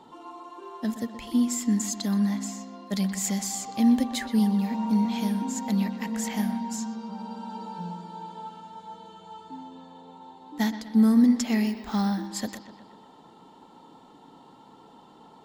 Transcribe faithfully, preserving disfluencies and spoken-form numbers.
of the peace and stillness that exists in between your inhales and your exhales. That momentary pause at the